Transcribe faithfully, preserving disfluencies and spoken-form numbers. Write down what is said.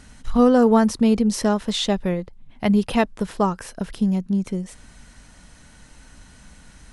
Frollo once made himself a shepherd, and he kept the flocks of King Admetus.